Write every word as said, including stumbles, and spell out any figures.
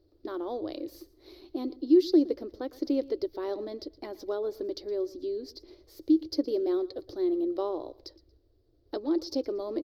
Not always. And usually the complexity of the defilement, as well as the materials used, speak to the amount of planning involved. I want to take a moment